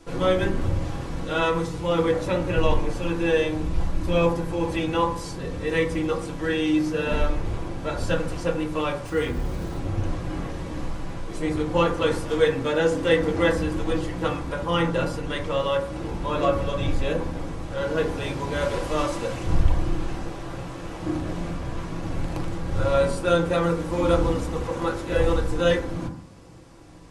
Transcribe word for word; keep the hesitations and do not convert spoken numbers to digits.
at the moment, um, which is why we're chunking along. We're sort of doing twelve to fourteen knots in eighteen knots of breeze, um, about seventy, seventy-five true, which means we're quite close to the wind. But as the day progresses, the wind should come behind us and make our life, my life, a lot easier, and hopefully we'll go a bit faster. Uh, stern camera looking forward, up one's not got much going on it today.